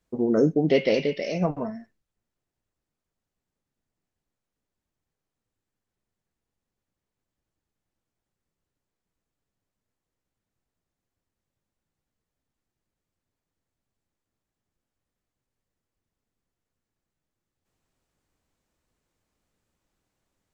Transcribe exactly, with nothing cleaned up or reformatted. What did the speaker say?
phụ nữ cũng trẻ trẻ trẻ trẻ không à.